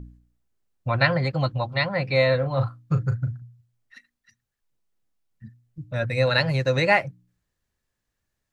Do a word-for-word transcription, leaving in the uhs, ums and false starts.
Màu nắng là chỉ có mực một nắng này kia đúng không? Ờ, tự nhiên màu nắng hình như tôi biết ấy.